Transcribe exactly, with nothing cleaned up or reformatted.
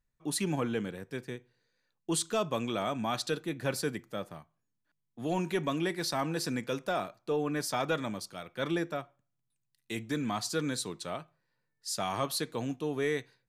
उसी मोहल्ले में रहते थे। उसका बंगला मास्टर के घर से दिखता था। वो उनके बंगले के सामने से निकलता तो उन्हें सादर नमस्कार कर लेता। एक दिन मास्टर ने सोचा, साहब से कहूं तो वे